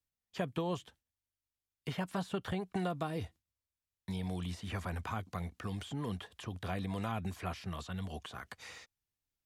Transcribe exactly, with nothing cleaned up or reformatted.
Ich hab Durst. Ich hab was zu trinken dabei.« Nemo ließ sich auf eine Parkbank plumpsen und zog drei Limonadenflaschen aus seinem Rucksack.